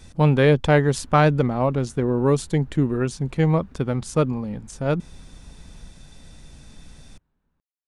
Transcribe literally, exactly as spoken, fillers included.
One day a tiger spied them out as they were roasting tubers and came up to them suddenly and said,